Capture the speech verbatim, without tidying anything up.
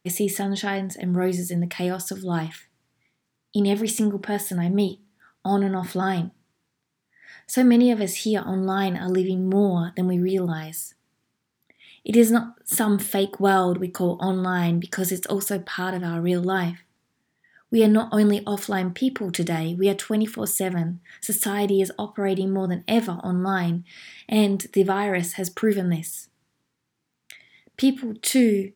I see sunshines and roses in the chaos of life, in every single person I meet, on and offline. So many of us here online are living more than we realize. It is not some fake world we call online because it's also part of our real life. We are not only offline people today, we are twenty-four seven. Society is operating more than ever online, and the virus has proven this. People too